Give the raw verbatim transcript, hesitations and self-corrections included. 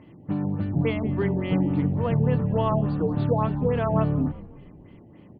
Can't bring me to blame this one, so chalk it up.